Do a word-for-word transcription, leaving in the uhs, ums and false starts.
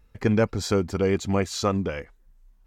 Second episode today. It's my Sunday.